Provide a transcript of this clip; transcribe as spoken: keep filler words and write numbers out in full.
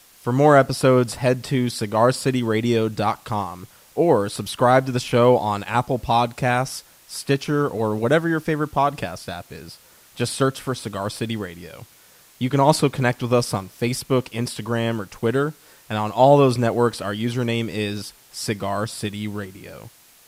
For more episodes, head to cigar city radio dot com or subscribe to the show on Apple Podcasts, Stitcher, or whatever your favorite podcast app is. Just search for Cigar City Radio. You can also connect with us on Facebook, Instagram, or Twitter, and on all those networks, our username is Cigar City Radio.